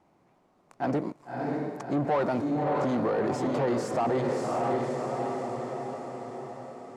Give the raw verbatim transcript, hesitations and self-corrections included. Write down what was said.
And the important keyword is a case study.